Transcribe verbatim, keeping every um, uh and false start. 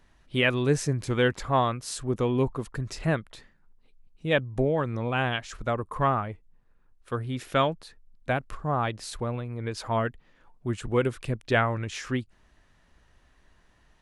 He had listened to their taunts with a look of contempt. He had borne the lash without a cry, for he felt that pride swelling in his heart which would have kept down a shriek.